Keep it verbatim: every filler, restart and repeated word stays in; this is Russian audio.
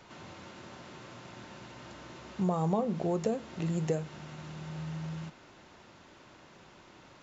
мама года лида